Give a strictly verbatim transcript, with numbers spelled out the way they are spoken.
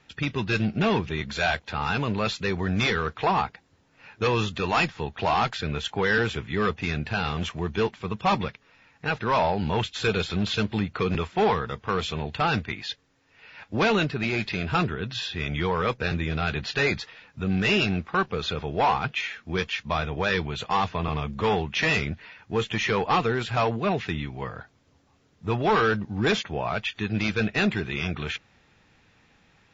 People didn't know the exact time unless they were near a clock. Those delightful clocks in the squares of European towns were built for the public. After all, most citizens simply couldn't afford a personal timepiece. Well into the eighteen hundreds, in Europe and the United States, the main purpose of a watch, which, by the way, was often on a gold chain, was to show others how wealthy you were. The word wristwatch didn't even enter the English